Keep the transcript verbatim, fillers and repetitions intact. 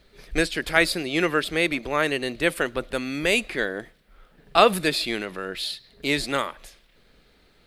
Mister Tyson, the universe may be blind and indifferent, but the maker of this universe is not.